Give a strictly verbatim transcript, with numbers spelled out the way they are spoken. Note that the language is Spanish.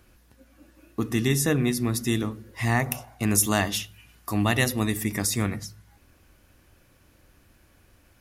Utiliza el mismo estilo hack and slash, con varias modificaciones.